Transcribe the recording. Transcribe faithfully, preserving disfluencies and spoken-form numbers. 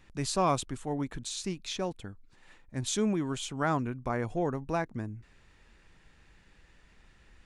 They saw us before we could seek shelter, and soon we were surrounded by a horde of black men.